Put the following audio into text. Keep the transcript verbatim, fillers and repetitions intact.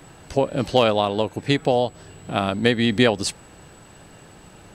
employ a lot of local people, uh, maybe be able to